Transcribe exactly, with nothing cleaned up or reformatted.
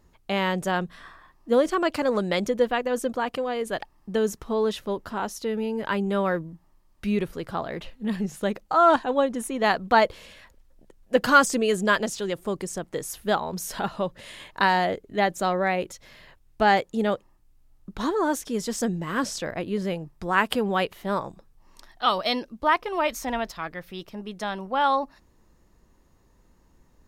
And um, the only time I kind of lamented the fact that it was in black and white is that those Polish folk costuming I know are beautifully colored. And I was like, oh, I wanted to see that. But the costuming is not necessarily a focus of this film, so uh, that's all right. But, you know, Pawlikowski is just a master at using black and white film. Oh, and black and white cinematography can be done well